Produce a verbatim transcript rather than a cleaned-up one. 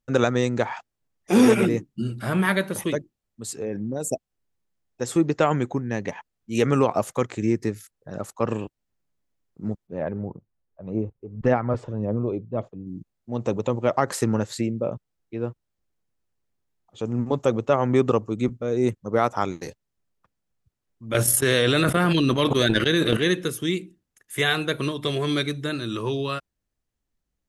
انا اللي عم ينجح. طب يعمل ايه؟ اهم حاجه التسويق. محتاج مس... الناس التسويق بتاعهم يكون ناجح، يعملوا افكار كرييتيف، يعني افكار م... يعني م... يعني ايه، ابداع مثلا، يعملوا ابداع في المنتج بتاعهم غير عكس المنافسين بقى كده، عشان المنتج بتاعهم بيضرب ويجيب بقى ايه مبيعات عالية. بس اللي انا فاهمه ان برضو يعني غير غير التسويق، في عندك نقطه مهمه جدا اللي هو